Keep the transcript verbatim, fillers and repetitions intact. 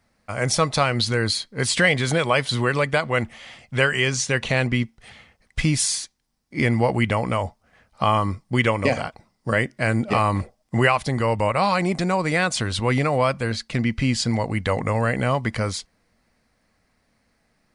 Uh, and sometimes there's, it's strange, isn't it? Life is weird like that when there is, there can be peace in what we don't know. Um, we don't know yeah. that, right? And yeah. um, we often go about, oh, I need to know the answers. Well, you know what? There's can be peace in what we don't know right now, because